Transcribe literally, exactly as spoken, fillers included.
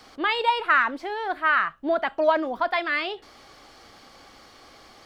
ไม่ได้ถามชื่อค่ะมัวแต่กลัวหนูเข้าใจไหม